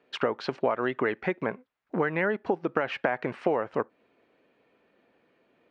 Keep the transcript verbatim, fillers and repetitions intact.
strokes of watery gray pigment. Where Neri pulled the brush back and forth or